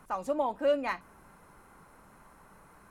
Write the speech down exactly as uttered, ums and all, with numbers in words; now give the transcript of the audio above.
สองชั่วโมงครึ่งไง